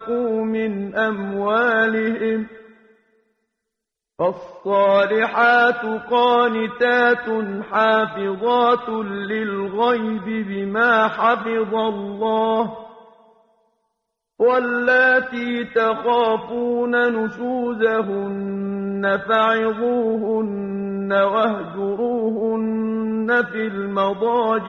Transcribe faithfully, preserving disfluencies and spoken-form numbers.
من أموالهم فالصالحات قانتات حافظات للغيب بما حفظ الله واللاتي تخافون نشوزهن فعظوهن واهجروهن في المضاجع